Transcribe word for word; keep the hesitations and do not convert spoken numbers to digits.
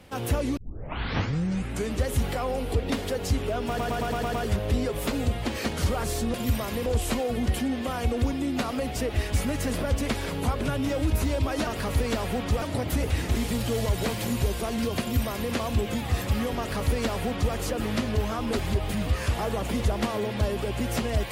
I tell you, when Jessica won't you be a fool. Crash no you man no slow to mine winning na meche snitches better pabna near with my cafe I hope quite even though I want to the value of me man mamobi near my cafe I hope watch me Muhammad Arabi Jamal on my repeat